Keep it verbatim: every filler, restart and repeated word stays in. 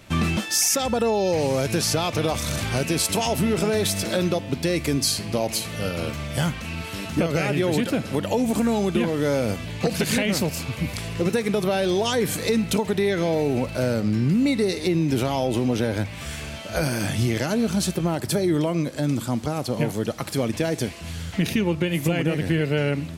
Sabado, het is zaterdag, het is twaalf uur geweest en dat betekent dat, uh, ja, de radio wordt, wordt overgenomen door... Ja, uh, op de gegijzeld. Dat betekent dat wij live in Trocadero, uh, midden in de zaal, zullen we maar zeggen, uh, hier radio gaan zitten maken. Twee uur lang en gaan praten ja. over de actualiteiten. Michiel, wat ben ik blij dat ik weer uh,